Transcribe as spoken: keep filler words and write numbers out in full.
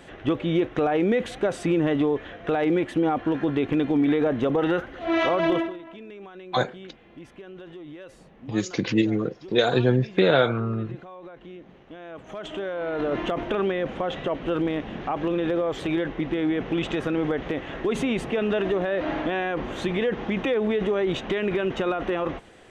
जो कि ये क्लाइमेक्स का सीन है, जो क्लाइमेक्स में आप लोग को देखने को मिलेगा ज़बरदस्त। और दोस्तों यकीन नहीं मानेंगे कि इसके अंदर जो yes ja, j'avais fait euh... first chapter में फर्स्ट चैप्टर में आप लोग ने देखा सिगरेट पीते हुए पुलिस स्टेशन में बैठते हैं, वैसे इसके अंदर जो है सिगरेट पीते हुए जो है स्टैंड गन चलाते हैं और